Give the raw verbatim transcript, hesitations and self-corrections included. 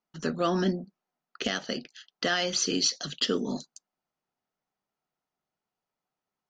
of the Roman Catholic Diocese of Toul.